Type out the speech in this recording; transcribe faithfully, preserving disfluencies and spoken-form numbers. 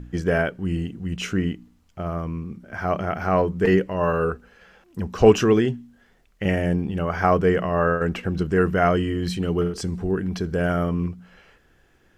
that we we treat, um, how how they are, you know, culturally, and you know how they are in terms of their values. You know, what's important to them.